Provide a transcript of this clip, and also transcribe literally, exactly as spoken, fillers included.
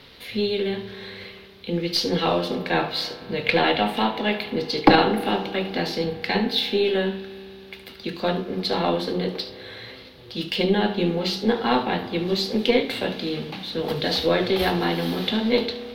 Viele. In Witzenhausen gab es eine Kleiderfabrik, eine Zigarrenfabrik, da sind ganz viele, die konnten zu Hause nicht. Die Kinder, die mussten arbeiten, die mussten Geld verdienen. So, und das wollte ja meine Mutter nicht.